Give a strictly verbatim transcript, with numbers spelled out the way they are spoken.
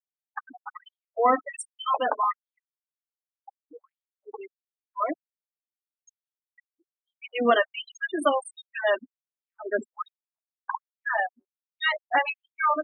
or just a little bit longer. You do one of these, which is also kind of under forty. Um, I, I mean, you're on the